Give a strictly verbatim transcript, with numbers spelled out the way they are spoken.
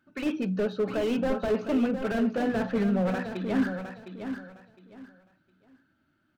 Explícito sugerido aparece muy pronto en la filmografía.